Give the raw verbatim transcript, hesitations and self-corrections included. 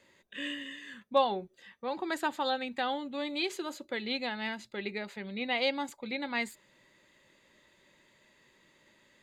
Bom, vamos começar falando então do início da Superliga, né? A Superliga feminina e masculina, mas